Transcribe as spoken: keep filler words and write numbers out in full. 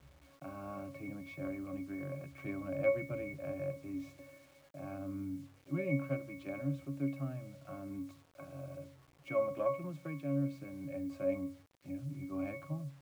uh, Tina McSherry, Ronnie Greer, uh, Triona, everybody uh, is um, really incredibly generous with their time, and uh, John McLaughlin was very generous in, in saying, you know, you go ahead, Colin,